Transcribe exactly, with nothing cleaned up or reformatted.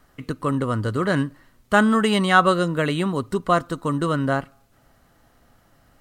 கொண்டு வந்ததுடன் தன்னுடைய ஞாபகங்களையும் ஒத்துப்பார்த்து கொண்டு வந்தார்.